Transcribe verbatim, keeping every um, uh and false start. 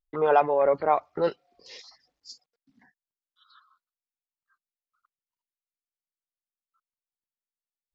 il mio lavoro, però non-